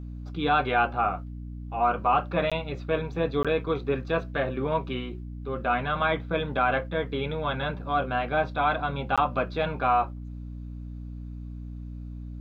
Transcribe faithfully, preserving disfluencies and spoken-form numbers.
किया गया था। और बात करें इस फिल्म से जुड़े कुछ दिलचस्प पहलुओं की, तो डायनामाइट फिल्म डायरेक्टर टीनू अनंत और मेगा स्टार अमिताभ बच्चन का